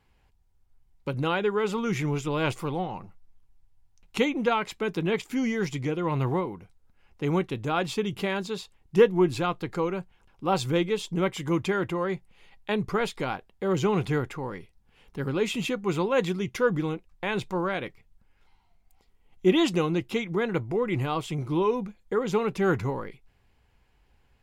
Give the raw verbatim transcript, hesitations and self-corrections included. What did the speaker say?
But neither resolution was to last for long. Kate and Doc spent the next few years together on the road. They went to Dodge City, Kansas, Deadwood, South Dakota, Las Vegas, New Mexico Territory, and Prescott, Arizona Territory. Their relationship was allegedly turbulent and sporadic. It is known that Kate rented a boarding house in Globe, Arizona Territory.